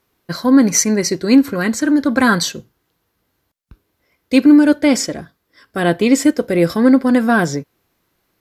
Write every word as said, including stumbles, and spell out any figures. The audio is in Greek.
Ενδεχόμενη σύνδεση του influencer με το brand σου. Tip νούμερο τέσσερα. Παρατήρησε το περιεχόμενο που ανεβάζει.